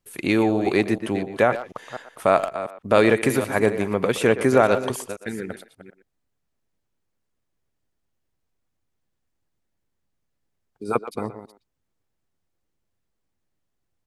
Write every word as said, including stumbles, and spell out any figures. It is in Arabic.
في ايه وايديت وبتاع. فبقوا يركزوا في الحاجات دي، ما بقوش يركزوا على قصة الفيلم نفسه. بالظبط اه.